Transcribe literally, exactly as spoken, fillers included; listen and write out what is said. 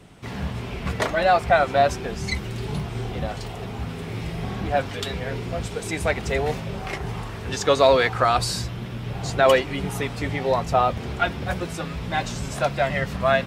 Right now it's kind of a mess because, you know, we haven't been in here much, but see, it's like a table. It just goes all the way across. So that way we can sleep two people on top. I, I put some mattresses and stuff down here for mine.